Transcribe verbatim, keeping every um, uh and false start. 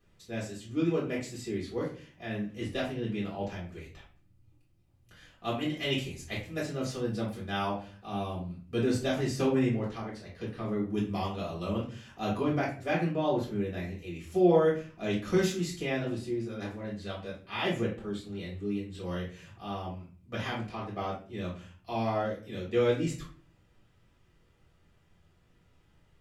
So that's it's really what makes the series work, and it's definitely going to be an all-time great. Um, in any case, I think that's enough Shonen Jump for now, um, but there's definitely so many more topics I could cover with manga alone. Uh, going back to Dragon Ball, which was made in nineteen eighty-four, a cursory scan of a series that I've read Jump that I've read personally and really enjoy, um, but haven't talked about, you know, are, you know, there are at least